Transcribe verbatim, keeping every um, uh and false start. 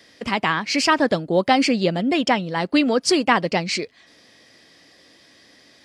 台达是沙特等国干涉也门内战以来规模最大的战事。